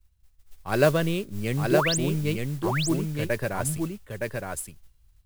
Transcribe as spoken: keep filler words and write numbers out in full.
அலவனே ஞெண்டு அம்புலி கடகராசி